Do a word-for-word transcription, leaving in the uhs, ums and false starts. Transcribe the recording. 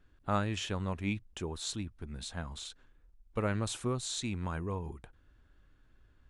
I shall not eat or sleep in this house, but I must first see my road."